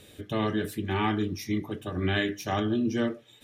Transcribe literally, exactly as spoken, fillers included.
Vittoria finale in cinque tornei Challenger